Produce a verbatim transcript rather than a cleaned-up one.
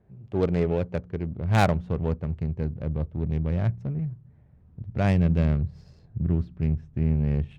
turné volt, tehát körülbelül háromszor voltam kint ebbe a turnéba játszani. Bryan Adams, Bruce Springsteen és